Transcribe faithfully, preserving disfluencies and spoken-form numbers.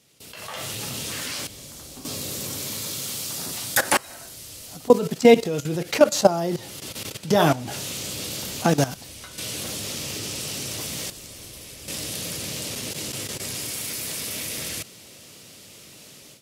I put the potatoes with the cut side down, like that.